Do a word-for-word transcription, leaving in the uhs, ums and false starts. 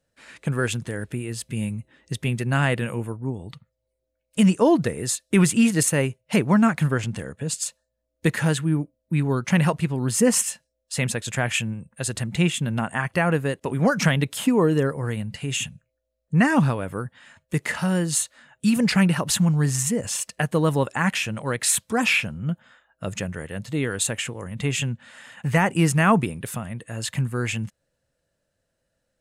conversion therapy is being is being denied and overruled. In the old days, it was easy to say, hey, we're not conversion therapists because we we were trying to help people resist same-sex attraction as a temptation and not act out of it, but we weren't trying to cure their orientation. Now, however, because even trying to help someone resist at the level of action or expression of gender identity or a sexual orientation, that is now being defined as conversion.